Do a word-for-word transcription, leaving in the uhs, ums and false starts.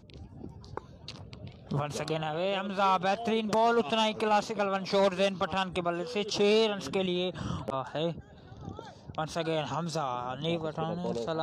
Once again away Hamza, बेहतरीन ball, उतना ही classical one shot ज़ैन पठान के बल्ले से छह रन के लिए है। Once again हमजा नहीं पठान